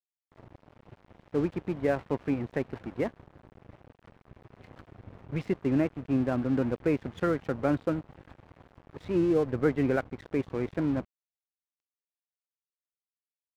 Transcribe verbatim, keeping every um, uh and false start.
The Wikipedia for Free Encyclopedia. Visit the United Kingdom, London, the place of Sir Richard Branson, the C E O of the Virgin Galactic Space Tourism,